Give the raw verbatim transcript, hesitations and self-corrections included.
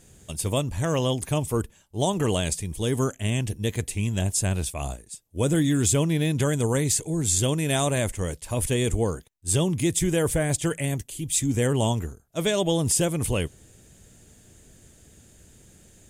Of unparalleled comfort, longer-lasting flavor, and nicotine that satisfies. Whether you're zoning in during the race or zoning out after a tough day at work, Zone gets you there faster and keeps you there longer. Available in seven flavors.